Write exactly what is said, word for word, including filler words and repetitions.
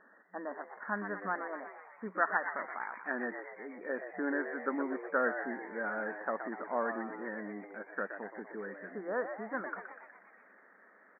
and they have tons of money and it's super high profile. And it's, as soon as the movie starts, uh, Kelsey's already in a stressful situation. She is. She's in the car.